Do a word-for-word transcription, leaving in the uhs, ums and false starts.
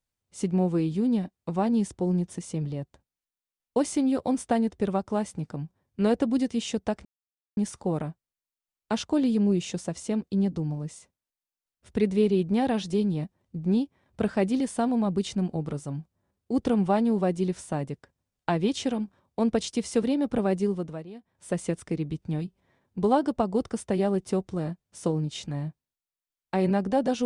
седьмого июня Ване исполнится семь лет. Осенью он станет первоклассником, но это будет еще так не скоро. О школе ему еще совсем и не думалось. В преддверии дня рождения дни проходили самым обычным образом. Утром Ваню уводили в садик, а вечером он почти все время проводил во дворе с соседской ребятней, благо погодка стояла теплая, солнечная. А иногда даже